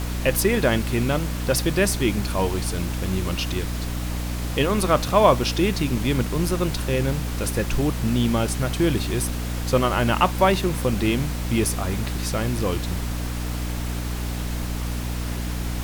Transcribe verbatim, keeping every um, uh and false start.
Erzähl deinen Kindern, dass wir deswegen traurig sind, wenn jemand stirbt. In unserer Trauer bestätigen wir mit unseren Tränen, dass der Tod niemals natürlich ist, sondern eine Abweichung von dem, wie es eigentlich sein sollte.